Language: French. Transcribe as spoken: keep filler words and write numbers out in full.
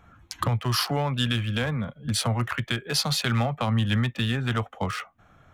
Quant aux Chouans d'Ille-et-Vilaine, ils sont recrutés essentiellement parmi les métayers et leurs proches.